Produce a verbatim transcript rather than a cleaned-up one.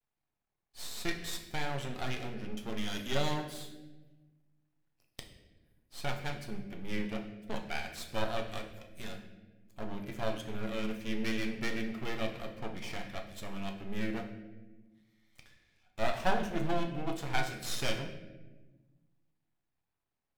six thousand eight hundred twenty-eight yards. Southampton, Bermuda, not a bad spot. I, I, you know, I would, if I was going to earn a few million, billion quid, I'd, I'd probably shack up to somewhere like Bermuda. Uh, holes with water hazard seven.